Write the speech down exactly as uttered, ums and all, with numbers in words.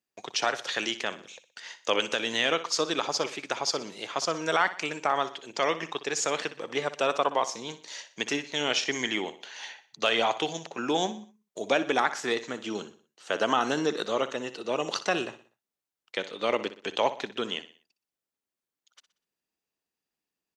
ما كنتش عارف تخليه يكمل. طب انت الانهيار الاقتصادي اللي حصل فيك ده حصل من ايه؟ حصل من العك اللي انت عملته. انت راجل كنت لسه واخد قبليها بثلاث اربع سنين مئتين واثنين وعشرين مليون، ضيعتهم كلهم، وبل بالعكس بقيت مديون. فده معناه ان الاداره كانت اداره مختله، كانت اداره بت- بتعك الدنيا.